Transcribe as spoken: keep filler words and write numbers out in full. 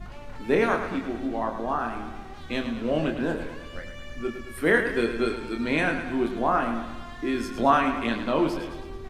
They are people who are blind and won't admit it. Right. The, the, the, the man who is blind is blind and knows it.